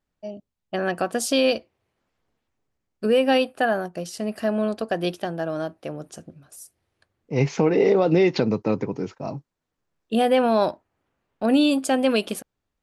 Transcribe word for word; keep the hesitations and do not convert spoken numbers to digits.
えいや、なんか私、上が行ったらなんか一緒に買い物とかできたんだろうなって思っちゃいます。え、それは姉ちゃんだったらってことですか？いや、でも、お兄ちゃんでも行けそう。